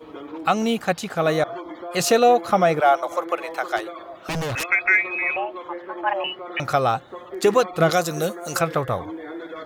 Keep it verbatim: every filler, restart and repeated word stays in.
आंनि खाथि-खालायाव एसेल' खामायग्रा नखरफोरनि थाखाय होनो हानाय आंखाला जोबोद रागा जोंनो ओंखारथावथाव।